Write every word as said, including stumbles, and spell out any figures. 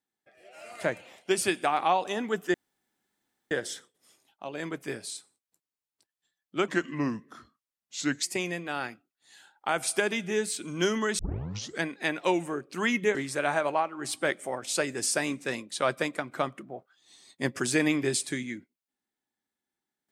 Okay, this is, I'll end with this. I'll end with this. Look at Luke sixteen and nine. I've studied this numerous and, and over three different that I have a lot of respect for say the same thing. So I think I'm comfortable in presenting this to you.